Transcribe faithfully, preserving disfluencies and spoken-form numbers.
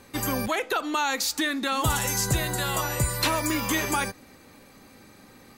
Even wake up my extendo. My extendo. Help me get my